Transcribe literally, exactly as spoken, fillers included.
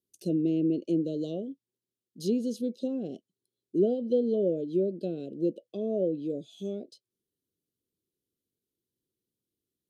commandment in the law? Jesus replied, love the Lord your God with all your heart,